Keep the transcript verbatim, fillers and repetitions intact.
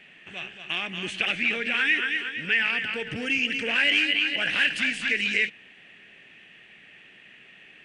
आप मुस्ताफी हो जाएं, मैं आपको पूरी इंक्वायरी और हर चीज के लिए